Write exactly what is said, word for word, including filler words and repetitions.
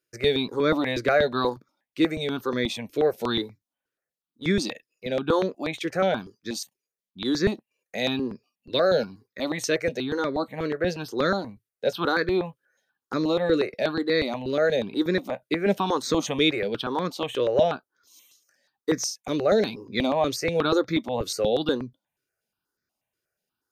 giving, whoever it is, guy or girl, giving you information for free, use it. You know, don't waste your time. Just use it and learn. Every second that you're not working on your business, learn. That's what I do. I'm literally every day I'm learning. Even if I, even if I'm on social media, which I'm on social a lot, it's I'm learning. You know, I'm seeing what other people have sold, and